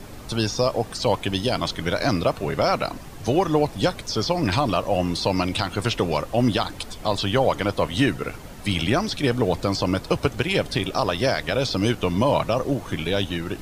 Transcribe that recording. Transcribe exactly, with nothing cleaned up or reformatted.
visa och saker vi gärna skulle vilja ändra på i världen. Vår låt Jaktsäsong handlar om, som man kanske förstår, om jakt, alltså jagandet av djur. William skrev låten som ett öppet brev till alla jägare som är ute och mördar oskyldiga djur